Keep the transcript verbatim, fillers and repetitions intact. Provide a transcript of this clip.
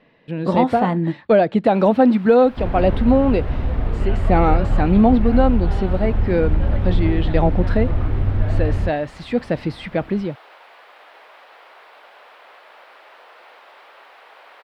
je ne grand fan. Pas, voilà, qui était un grand fan du blog, qui en parlait à tout le monde. Et c'est, c'est, un, c'est un immense bonhomme, donc c'est vrai que après j'ai, je l'ai rencontré. Ça, ça, c'est sûr que ça fait super plaisir.